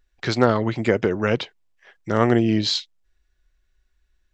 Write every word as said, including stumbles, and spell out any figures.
because now we can get a bit of red. Now I'm going to use